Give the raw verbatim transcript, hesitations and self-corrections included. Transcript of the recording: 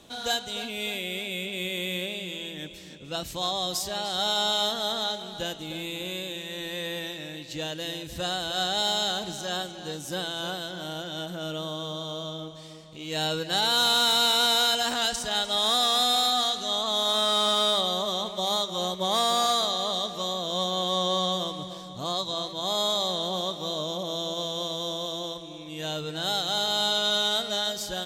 ددی وفاشان ددی جلی فرزند زهرا یا ابن الحسن آقا آقا آقا آقا آقا یا ابن الحسن